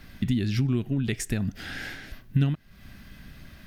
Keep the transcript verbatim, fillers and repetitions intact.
Il joue le rôle d'externe. Normalement,